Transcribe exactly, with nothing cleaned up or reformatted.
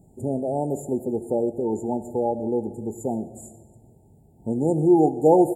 Contend earnestly for the faith that was once for all delivered to the saints. And then he will go